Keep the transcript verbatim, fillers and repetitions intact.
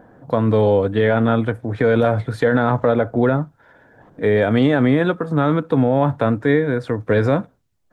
cuando llegan al refugio de las luciérnagas para la cura. Eh, a mí, a mí en lo personal me tomó bastante de sorpresa.